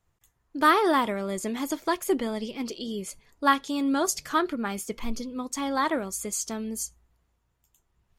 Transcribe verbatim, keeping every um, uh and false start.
Bilateralism has a flexibility and ease lacking in most compromise-dependent multilateral systems.